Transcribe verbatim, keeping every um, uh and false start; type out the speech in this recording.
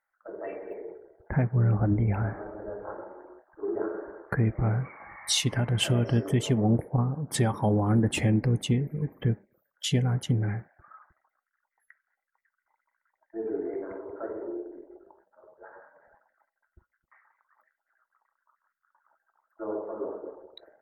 泰国人很厉害，可以把其他的所有的这些文化，只要好玩的全都接都接纳进来。